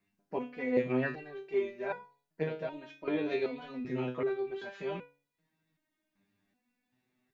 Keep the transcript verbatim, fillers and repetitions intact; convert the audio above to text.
porque me voy a tener que ir ya, pero te hago un spoiler de que vamos a continuar con la conversación.